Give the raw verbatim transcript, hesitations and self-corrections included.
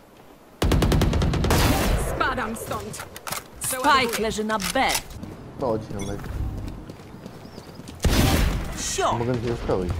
Spadam stąd. Spike leży na B. Chodź, Janek. Sio! Mogę cię zostawić.